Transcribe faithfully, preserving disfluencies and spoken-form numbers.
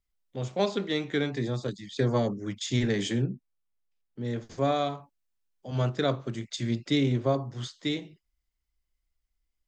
Bon, je pense bien que l'intelligence artificielle va abrutir les jeunes, mais va augmenter la productivité et va booster